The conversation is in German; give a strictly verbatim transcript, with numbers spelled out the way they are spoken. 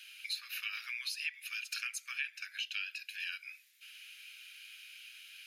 Das Verfahren muss ebenfalls transparenter gestaltet werden.